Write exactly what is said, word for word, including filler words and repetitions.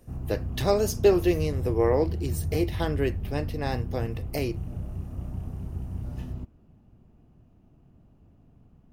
The tallest building in the world is eight hundred twenty-nine point eight